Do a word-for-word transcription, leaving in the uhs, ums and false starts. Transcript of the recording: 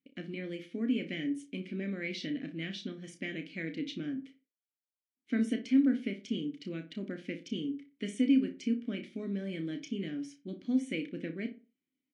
of nearly forty events in commemoration of National Hispanic Heritage Month. From September fifteenth to October fifteenth, the city with two point four million Latinos will pulsate with a rich